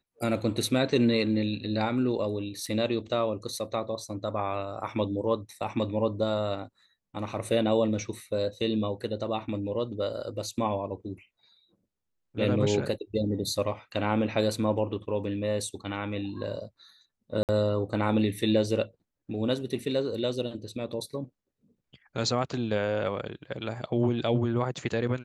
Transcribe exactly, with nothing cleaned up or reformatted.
انا كنت سمعت ان ان اللي عامله او السيناريو بتاعه والقصه بتاعته اصلا تبع احمد مراد. فاحمد مراد ده انا حرفيا اول ما اشوف فيلم او كده تبع احمد مراد ب- بسمعه على طول، لا لا يا لانه باشا. كاتب جامد الصراحه. كان عامل حاجه اسمها برضو تراب الماس، وكان عامل آه، وكان عامل الفيل الازرق. بمناسبه الفيل الأز- الازرق، انت سمعته اصلا؟ انا سمعت ال ال- اول اول واحد فيه تقريبا،